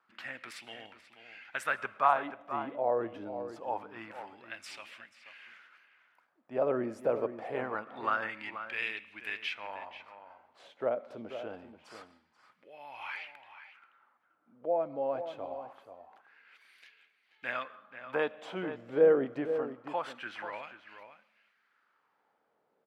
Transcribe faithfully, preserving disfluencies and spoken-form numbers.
campus law as they debate the origins of evil and suffering. The other is that of a parent laying in bed with their child, strapped to machines. Why? Why my child? Now, they're two very different postures, right?